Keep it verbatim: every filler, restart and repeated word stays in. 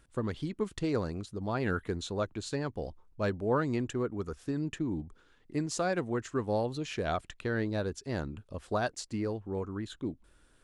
From a heap of tailings, the miner can select a sample by boring into it with a thin tube, inside of which revolves a shaft carrying at its end a flat steel rotary scoop.